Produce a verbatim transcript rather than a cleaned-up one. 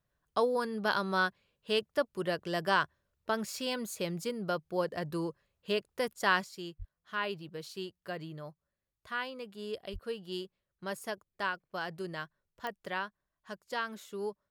ꯑꯑꯣꯟꯕ ꯑꯃ ꯍꯦꯛꯇ ꯄꯨꯔꯛꯂꯒ ꯄꯪꯁꯦꯝ ꯁꯦꯝꯖꯤꯟꯕ ꯄꯣꯠ ꯑꯗꯨ ꯍꯦꯛꯇ ꯆꯥꯁꯤ ꯍꯥꯏꯔꯤꯕꯁꯤ ꯀꯔꯤꯅꯣ? ꯊꯥꯏꯅꯒꯤ ꯑꯩꯈꯣꯏꯒꯤ ꯃꯁꯛ ꯇꯥꯛꯄ ꯑꯗꯨꯅ ꯐꯠꯇ꯭ꯔꯥ? ꯍꯛꯆꯥꯡꯁꯨ